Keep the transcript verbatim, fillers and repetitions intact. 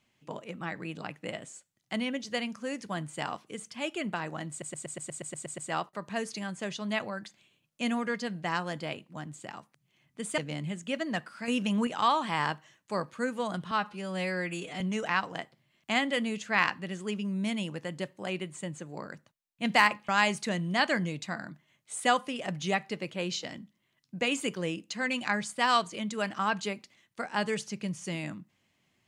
It might read like this. An image that includes oneself is taken by oneself for posting on social networks in order to validate oneself. The self event has given the craving we all have for approval and popularity a new outlet and a new trap that is leaving many with a deflated sense of worth. In fact, rise to another new term, selfie objectification, basically turning ourselves into an object for others to consume.